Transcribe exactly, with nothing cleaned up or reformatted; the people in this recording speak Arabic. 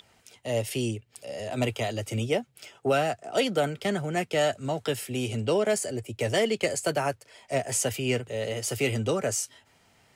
في أمريكا اللاتينية. وأيضا كان هناك موقف لهندوراس التي كذلك استدعت السفير سفير هندوراس